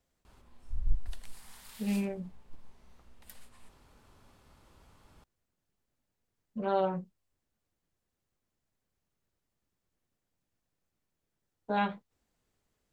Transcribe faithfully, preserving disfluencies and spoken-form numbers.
مم. اه. صح.